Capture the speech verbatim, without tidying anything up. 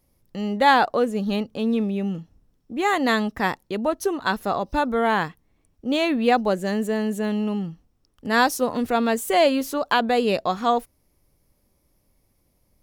nda a odzi hɛn enyim yi mu. Bia na anka yebotum afa ɔpabere a na ewia bɔ zenzenzem no mu. Naaso mframasɛe yi so abɛyɛ ɔhaw